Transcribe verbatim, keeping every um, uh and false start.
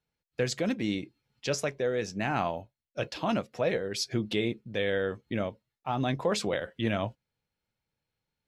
there's going to be, just like there is now, a ton of players who gate their, you know, online courseware, you know,